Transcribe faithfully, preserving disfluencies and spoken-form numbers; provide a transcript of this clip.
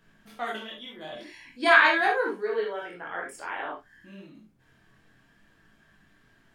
part of it you read. Yeah, I remember really loving the art style. Hmm.